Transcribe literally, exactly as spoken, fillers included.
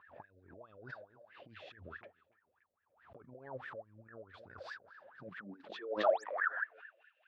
We shivered. What more nervousness, what joy.